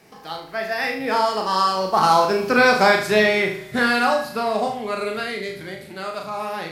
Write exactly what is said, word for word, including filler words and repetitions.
Want wij zijn nu allemaal behouden terug uit zee. En als de honger mij niet dwingt, nou dan ga ik.